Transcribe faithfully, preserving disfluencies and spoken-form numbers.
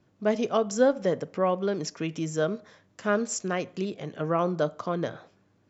but he observed that the problem is criticism comes nightly and around the corner